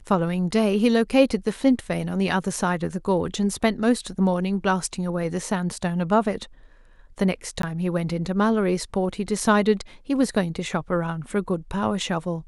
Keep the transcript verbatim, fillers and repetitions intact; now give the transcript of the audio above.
Following day, he located the flint vein on the other side of the gorge and spent most of the morning blasting away the sandstone above it. The next time he went into Mallorysport, he decided he was going to shop around for a good power shovel.